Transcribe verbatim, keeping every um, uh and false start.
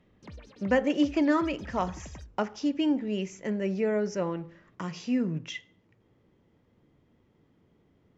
But the economic costs of keeping Greece in the Eurozone are huge.